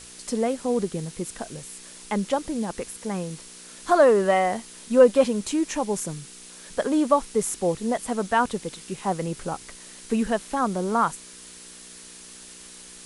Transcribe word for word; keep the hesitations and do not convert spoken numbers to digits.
to lay hold again of his cutlass, and jumping up exclaimed, "Hullo there! You are getting too troublesome. But leave off this sport, and let's have a bout of it if you have any pluck, for you have found the last